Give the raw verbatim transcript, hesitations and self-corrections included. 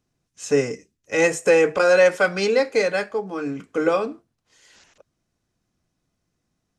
Sí. Este, Padre de Familia, que era como el clon.